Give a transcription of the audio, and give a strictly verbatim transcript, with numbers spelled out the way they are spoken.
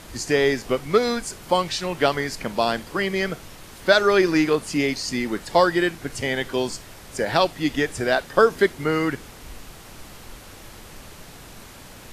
these days, but Moods functional gummies combine premium, federally legal T H C with targeted botanicals to help you get to that perfect mood